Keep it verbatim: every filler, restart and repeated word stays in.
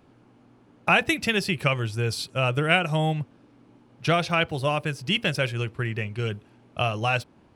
I think Tennessee covers this. Uh, they're at home. Josh Heupel's offense, defense actually looked pretty dang good uh, last